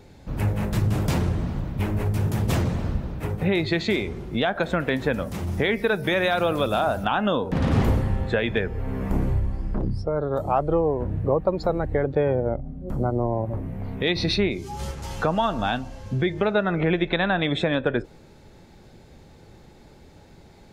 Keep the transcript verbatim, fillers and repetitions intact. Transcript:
ಹೇ ಶಶಿ, ಯಾಕೆ ಅಷ್ಟೊಂದು ಟೆನ್ಷನ್? ಹೇಳ್ತಿರೋದು ಬೇರೆ ಯಾರು ಅಲ್ವಲ್ಲ, ನಾನು ಜಯದೇವ್ ಸರ್. ಆದರೂ ಗೌತಮ್ ಸರ್ನ ಕೇಳಿದೆ ನಾನು. ಏ Shashi, come on man, big brother ನನಗೆ ಹೇಳಿದ್ದಕ್ಕೇನೆ ನಾನು ಈ ವಿಷಯ